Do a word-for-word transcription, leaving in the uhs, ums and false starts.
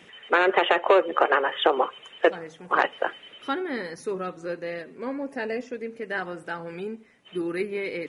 منم تشکر میکنم از شما. خانم سهراب زاده، ما مطلع شدیم که دوازدهمین دوره